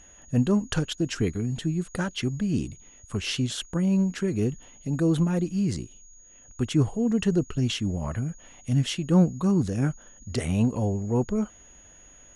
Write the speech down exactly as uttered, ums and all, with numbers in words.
And don't touch the trigger until you've got your bead, for she's spring-triggered and goes mighty easy. But you hold her to the place you want her, and if she don't go there, dang old roper,